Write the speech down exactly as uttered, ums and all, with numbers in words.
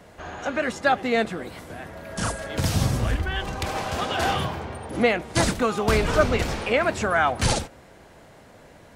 I better stop the entry. Spider-Man? What the hell? Man, Fisk goes away and suddenly it's amateur hour.